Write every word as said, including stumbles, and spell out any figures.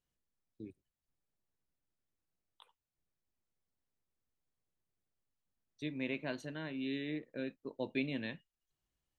जी। जी, मेरे ख्याल से ना ये एक ओपिनियन है।